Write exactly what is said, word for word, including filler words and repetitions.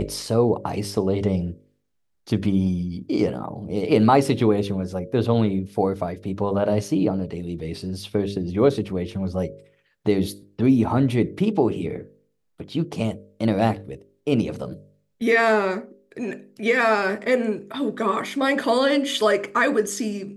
it's so isolating to be, you know, in my situation was like, there's only four or five people that I see on a daily basis versus your situation was like, there's three hundred people here, but you can't interact with any of them. Yeah. Yeah. And oh gosh, my college, like I would see